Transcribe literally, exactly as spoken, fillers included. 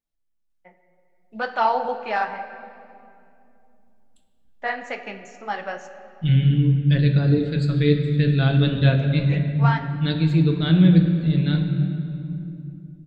बताओ वो क्या है। टेन सेकेंड्स तुम्हारे पास। हम्म, पहले काले फिर सफेद फिर लाल बन जाते हैं। वन। ना किसी दुकान में बिकते हैं ना।